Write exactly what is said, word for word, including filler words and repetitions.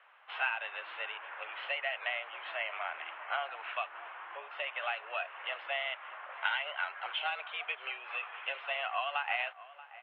side of the city. When you say that name, you saying my name. I don't give a fuck who take it like what. You know what I'm saying? I ain't, I'm, I'm trying to keep it music. You know what I'm saying? All I ask.